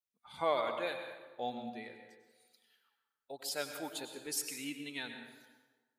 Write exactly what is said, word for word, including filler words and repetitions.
hörde om det. Och sen fortsätter beskrivningen